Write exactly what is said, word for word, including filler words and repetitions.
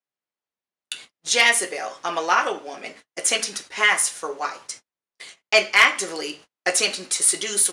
Jezebel, a mulatto woman attempting to pass for white and actively attempting to seduce